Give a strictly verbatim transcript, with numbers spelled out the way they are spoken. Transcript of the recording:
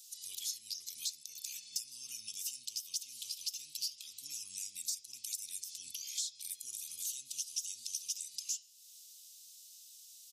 Protejemos lo que más importa. Llama ahora al novecientos doscientos doscientos o calcula online en securitas direct punto es. Recuerda novecientos doscientos doscientos.